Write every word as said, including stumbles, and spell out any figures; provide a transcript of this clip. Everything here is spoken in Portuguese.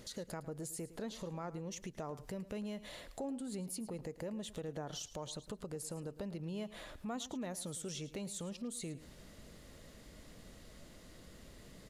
que acaba de ser transformado em um hospital de campanha com duzentas e cinquenta camas para dar resposta à propagação da pandemia, mas começam a surgir tensões no seio